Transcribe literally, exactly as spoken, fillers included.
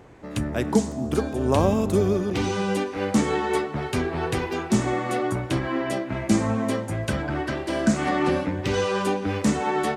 Hij komt een druppel later.